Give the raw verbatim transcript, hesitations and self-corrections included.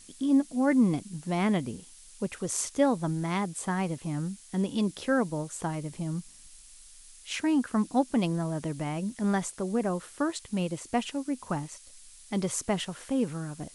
The inordinate vanity, which was still the mad side of him and the incurable side of him, shrank from opening the leather bag unless the widow first made a special request and a special favor of it.